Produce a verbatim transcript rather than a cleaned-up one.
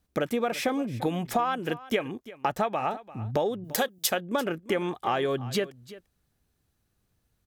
प्रतिवर्षं गुम्फानृत्यम् अथवा बौद्धछद्मनृत्यम् आयोज्यते।